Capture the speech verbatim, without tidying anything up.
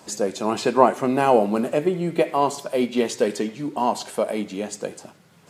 data. And I said, right, from now on, whenever you get asked for A G S data, you ask for A G S data.